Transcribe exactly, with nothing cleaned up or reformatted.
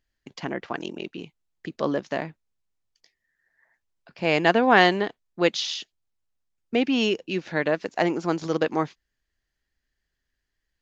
ten or twenty maybe people live there. Okay, another one, which maybe you've heard of, it's, I think this one's a little bit more